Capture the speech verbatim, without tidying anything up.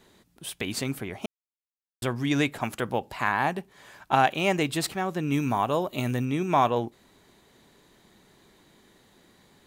spacing for your hand. It's a really comfortable pad, uh, and they just came out with a new model, and the new model